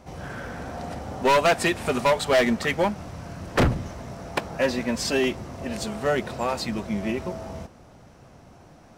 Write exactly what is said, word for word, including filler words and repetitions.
Well, that's it for the Volkswagen Tiguan. As you can see, it is a very classy looking vehicle.